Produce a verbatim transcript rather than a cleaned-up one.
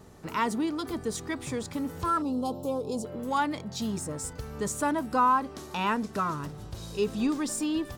As we look at the scriptures confirming that there is one Jesus, the Son of God and God. If you receive,